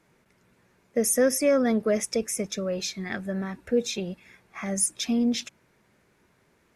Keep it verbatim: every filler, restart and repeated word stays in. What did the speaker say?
The sociolinguistic situation of the Mapuche has changed.